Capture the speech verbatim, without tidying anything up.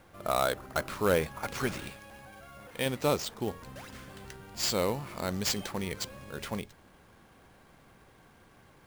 I, I pray. I prithee. And it does. Cool. So, I'm missing twenty, exp or twenty